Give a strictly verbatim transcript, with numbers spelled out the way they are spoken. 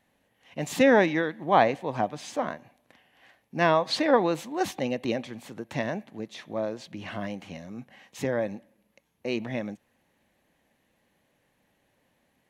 And Sarah, your wife, will have a son. Now, Sarah was listening at the entrance of the tent, which was behind him. Sarah and Abraham and